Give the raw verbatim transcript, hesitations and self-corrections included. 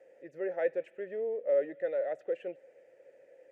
It's very high touch preview. Uh, you can ask questions